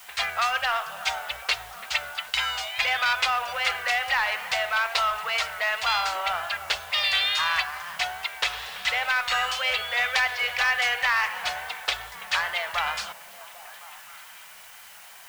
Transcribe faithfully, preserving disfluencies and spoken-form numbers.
Oh no. Them a come with them life, them a come with them power. Ah. Them a come with them logic and them life and them power.